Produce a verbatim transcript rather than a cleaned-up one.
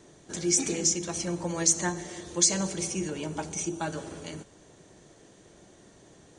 Triste situación como esta, pues se han ofrecido y han participado en